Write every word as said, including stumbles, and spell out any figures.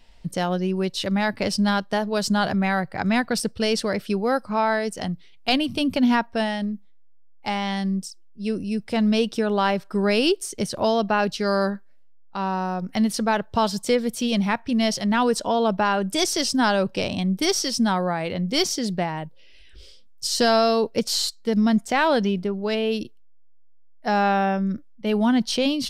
mentality, which America is not. That was not America. America is the place where if you work hard and anything can happen and you you can make your life great. It's all about your um and it's about positivity and happiness. And now it's all about this is not okay and this is not right and this is bad. So it's the mentality, the way um they want to change